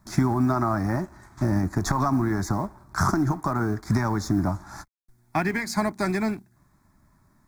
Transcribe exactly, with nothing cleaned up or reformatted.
기후온난화의 그 저감을 위해서 큰 효과를 기대하고 있습니다. 아리백 산업단지는